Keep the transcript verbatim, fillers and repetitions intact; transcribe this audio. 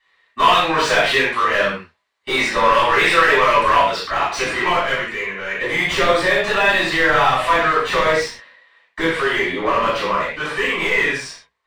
Long reception for him. He's going over. He's already went over all his props. If you bought everything tonight. If you chose him tonight as your uh, fighter of choice, good for you. You won a bunch of money. The thing is,